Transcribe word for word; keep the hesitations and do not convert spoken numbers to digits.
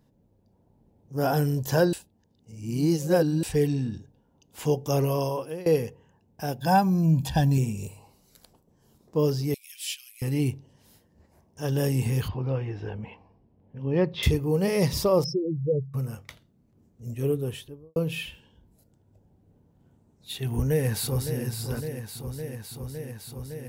و انت العزیز فی الفقراء اقمتنی. باز یک افشاگری علیه خدای زمین. میگوید چگونه احساس عزت کنم؟ اینجا رو داشته باش. چگونه احساس عزت احساس احساس احساس